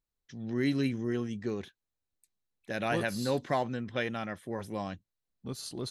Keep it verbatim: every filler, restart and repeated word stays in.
really, really good that I let's, have no problem in playing on our fourth line. Let's let's